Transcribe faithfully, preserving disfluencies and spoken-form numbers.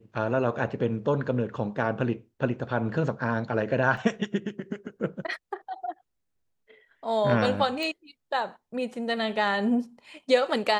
อ่าแล้วเราก็อาจจะเป็นต้นกำเนิดของการผลิตผลิตภัณฑ์เครื่องสำอางอะไรก็ได้ โอ้ อ่เป็นคนที่าคิดแบบมีจินตนาการเยอะเหมือนกัน